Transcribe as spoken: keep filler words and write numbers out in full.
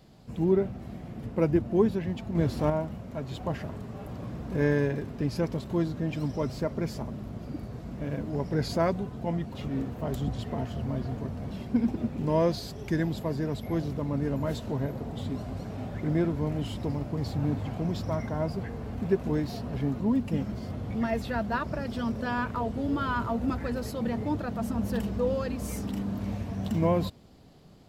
Para depois a gente começar a despachar. É, tem certas coisas que a gente não pode ser apressado. É, o apressado come, faz os despachos mais importantes. Nós queremos fazer as coisas da maneira mais correta possível. Primeiro vamos tomar conhecimento de como está a casa e depois a gente no weekend. Mas já dá para adiantar alguma, alguma coisa sobre a contratação de servidores? Nós